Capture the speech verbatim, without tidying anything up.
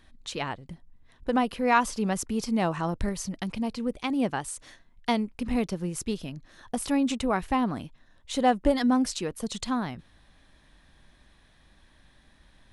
she added. "But my curiosity must be to know how a person unconnected with any of us, and, comparatively speaking, a stranger to our family, should have been amongst you at such a time."